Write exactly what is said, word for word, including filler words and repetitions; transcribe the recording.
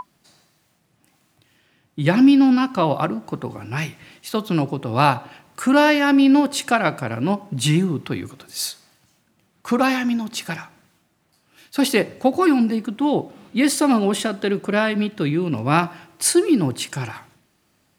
闇の中を歩くことがない。一つのことは暗闇の力からの自由ということです。暗闇の力。そしてここを読んでいくと、イエス様がおっしゃっている暗闇というのは罪の力、